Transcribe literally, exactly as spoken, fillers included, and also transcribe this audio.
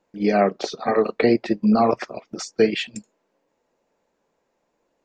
yards are located north of the station.